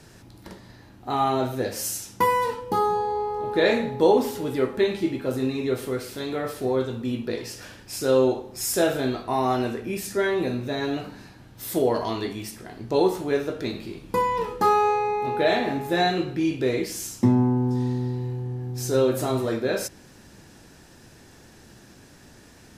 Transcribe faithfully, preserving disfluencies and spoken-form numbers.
Uh, this. Okay? Both with your pinky because you need your first finger for the beat bass. So seven on the E string and then four on the E string. Both with the pinky. Okay? And then B bass. So it sounds like this.